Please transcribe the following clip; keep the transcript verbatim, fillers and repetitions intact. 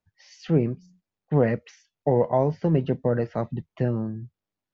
Shrimps, crabs are also major products of the town.